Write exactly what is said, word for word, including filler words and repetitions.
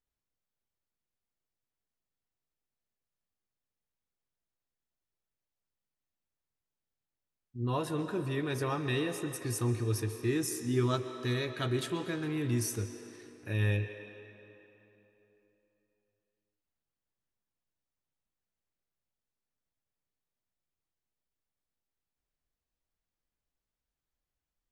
Nossa, eu nunca vi, mas eu amei essa descrição que você fez e eu até acabei de colocar na minha lista. É,